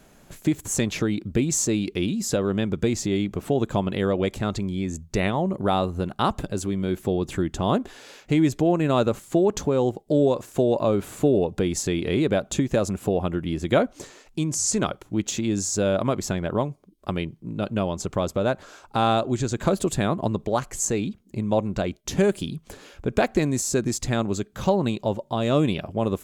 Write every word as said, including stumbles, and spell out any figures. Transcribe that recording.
fifth century B C E. So remember, B C E, before the Common Era, we're counting years down rather than up as we move forward through time. He was born in either four twelve or four oh four B C E, about two thousand four hundred years ago, in Sinope, which is, uh, I might be saying that wrong. I mean, no, no one's surprised by that, uh, which is a coastal town on the Black Sea in modern-day Turkey. But back then, this uh, this town was a colony of Ionia, one of the